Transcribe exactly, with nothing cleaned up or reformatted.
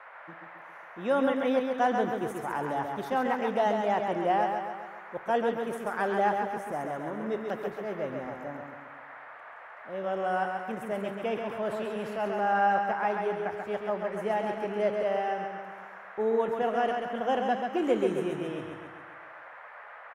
يوم العيد قلبك يصفى الله كشون عيدان ليات الله وقلبك يصفى الله في السلام ومبقى كل شيء بيناتهم. اي والله كل سنه كيف خوشي ان شاء الله تعيد بحشيقه وبعزياني كلتهم وفي الغرب في الغربه كل اللي يزيدين